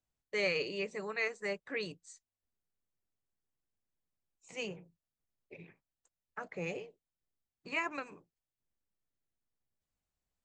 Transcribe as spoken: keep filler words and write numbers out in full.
de, y según es de Creed. Sí, ok. Ya, me-